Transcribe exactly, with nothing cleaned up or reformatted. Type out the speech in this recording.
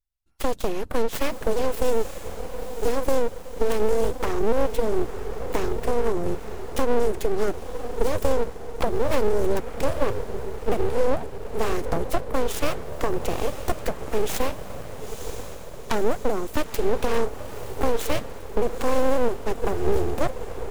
Cho trẻ quan sát của giáo viên. Giáo viên là người tạo môi trường, tạo cơ hội. Trong nhiều trường hợp, giáo viên cũng là người lập kế hoạch, định hướng và tổ chức quan sát, còn trẻ tích cực quan sát. Ở mức độ phát triển cao, quan sát được coi như một hoạt động nhận thức